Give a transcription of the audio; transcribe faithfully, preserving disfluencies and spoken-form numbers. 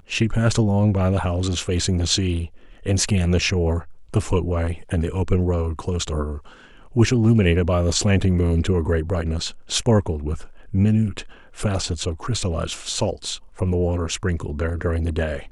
She passed along by the houses facing the sea and scanned the shore, the footway, and the open road close to her, which, illuminated by the slanting moon to a great brightness, sparkled with minute facets of crystallized salts from the water sprinkled there during the day.